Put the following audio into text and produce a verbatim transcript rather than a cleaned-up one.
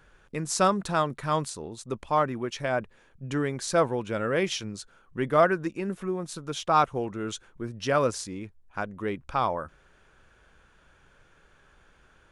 In some town councils, the party which had, during several generations, regarded the influence of the stadtholders with jealousy had great power.